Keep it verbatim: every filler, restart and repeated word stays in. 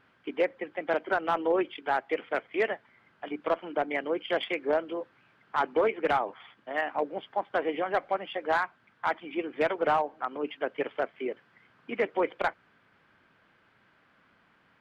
que deve ter temperatura na noite da terça-feira, ali próximo da meia-noite, já chegando a dois graus. Né? Alguns pontos da região já podem chegar a atingir zero grau na noite da terça-feira. E depois para